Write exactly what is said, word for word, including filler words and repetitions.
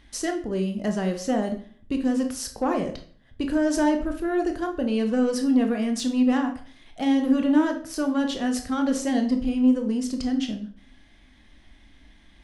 Simply, as I have said, because it's quiet, because I prefer the company of those who never answer me back, and who do not so much as condescend to pay me the least attention.